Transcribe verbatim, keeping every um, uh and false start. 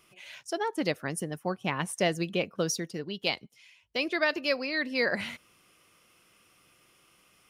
So that's a difference in the forecast as we get closer to the weekend. Things are about to get weird here.